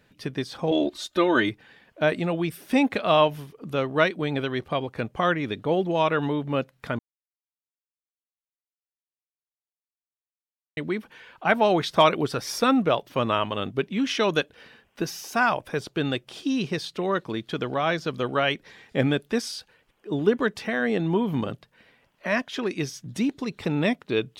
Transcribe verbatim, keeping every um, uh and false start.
to this whole story. Uh, you know, we think of the right wing of the Republican Party, the Goldwater movement. We've, I've always thought it was a Sunbelt phenomenon, but you show that the South has been the key historically to the rise of the right, and that this libertarian movement actually is deeply connected